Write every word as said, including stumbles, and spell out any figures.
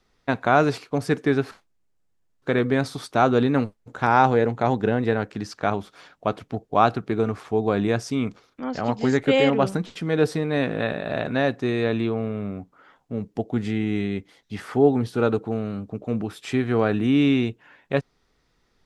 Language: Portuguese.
minha casa, acho que com certeza eu ficaria bem assustado ali, né? Um carro, era um carro grande, eram aqueles carros quatro por quatro pegando fogo ali, assim, Nossa, é que uma coisa que eu tenho desespero. bastante medo, assim, né? É, é, né? Ter ali um, um pouco de, de fogo misturado com, com combustível ali.